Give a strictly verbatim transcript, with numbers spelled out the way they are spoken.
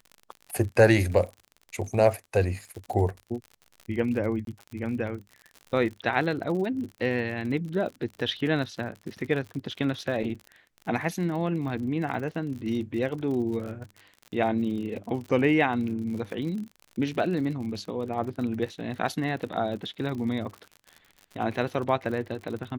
في التاريخ بقى، شفناها في التاريخ في الكورة. دي جامدة أوي دي، دي جامدة أوي. طيب تعالَ الأول آآ نبدأ بالتشكيلة نفسها، تفتكر هتكون التشكيلة نفسها إيه؟ أنا حاسس إن هو المهاجمين عادةً بي بياخدوا آه، يعني أفضلية عن المدافعين، مش باقلل منهم بس هو ده عادةً اللي بيحصل يعني، فحاسس إن هي هتبقى تشكيلة هجومية أكتر، يعني ثلاثة أربعة ثلاثة، ثلاثة خمسة